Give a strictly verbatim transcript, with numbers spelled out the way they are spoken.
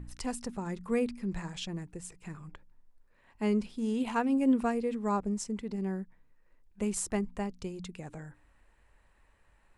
testified great compassion at this account, and he having invited Robinson to dinner, they spent that day together.